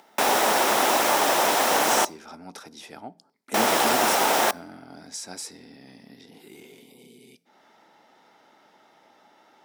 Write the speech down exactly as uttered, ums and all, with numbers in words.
c'est vraiment très différent. Et euh, ça, c'est...